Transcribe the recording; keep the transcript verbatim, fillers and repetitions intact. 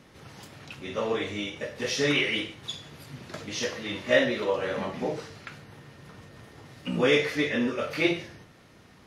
بدوره التشريعي بشكل كامل وغير منطوق. ويكفي أن نؤكد